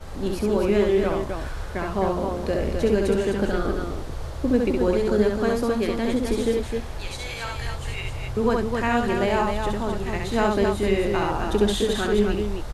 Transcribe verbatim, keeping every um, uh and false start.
你情我愿的这种，然后对这个就是可能会不会比国内更加宽松一点，但是其实也是要根据，如果他要你 lay off 之后，你还是要根据啊、呃、这个市场运营。